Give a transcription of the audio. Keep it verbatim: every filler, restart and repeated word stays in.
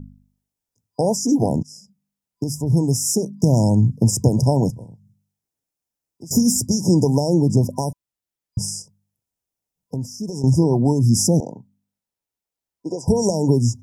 All she wants is for him to sit down and spend time with her. He's speaking the language of actions, and she doesn't hear a word he's saying, because her language